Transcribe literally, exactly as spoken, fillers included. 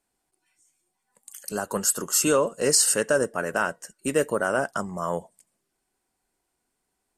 La construcció és feta de paredat i decorada amb maó.